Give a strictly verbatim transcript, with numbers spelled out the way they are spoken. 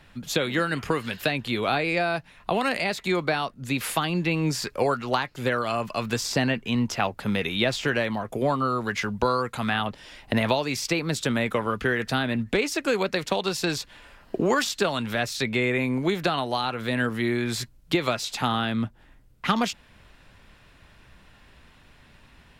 So you're an improvement. Thank you. I uh, I want to ask you about the findings or lack thereof of the Senate Intel Committee. Yesterday, Mark Warner, Richard Burr come out, and they have all these statements to make over a period of time. And basically what they've told us is, we're still investigating. We've done a lot of interviews. Give us time. How much